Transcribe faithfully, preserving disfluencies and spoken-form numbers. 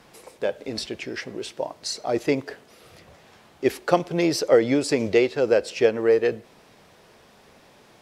that institutional response. I think if companies are using data that's generated